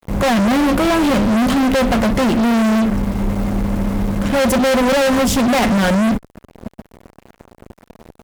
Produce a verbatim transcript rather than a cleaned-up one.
ก่อนหน้านี้ก็ยังเห็นทำตัวปกติดีใครจะไปรู้เลยว่าคิดแบบนั้น